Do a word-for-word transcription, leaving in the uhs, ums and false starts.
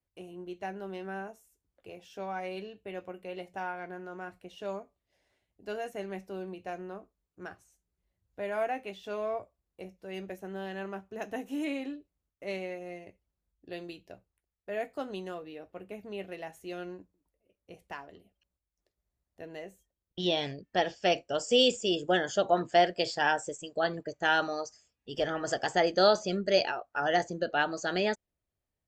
eh, invitándome más que yo a él, pero porque él estaba ganando más que yo. Entonces él me estuvo invitando más. Pero ahora que yo estoy empezando a ganar más plata que él, eh, lo invito. Pero es con mi novio, porque es mi relación estable. ¿Entendés? Bien, perfecto. Sí, sí. Bueno, yo con Fer, que ya hace cinco años que estábamos y que nos vamos a casar y todo, siempre, a- ahora siempre pagamos a medias.